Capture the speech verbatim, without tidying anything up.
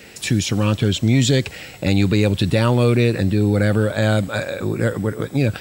to Sorrento's music, and you'll be able to download it and do whatever, uh, whatever, you know.